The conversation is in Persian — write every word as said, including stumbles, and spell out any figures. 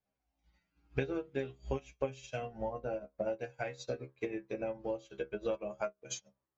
بذار دلخوش باشم مادر، بعد هشت ساله که دلم وا شده بذار راحت باشم.